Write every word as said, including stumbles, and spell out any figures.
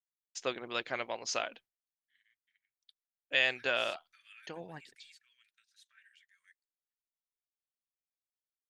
still going to be like kind of on the side. And uh, don't like it.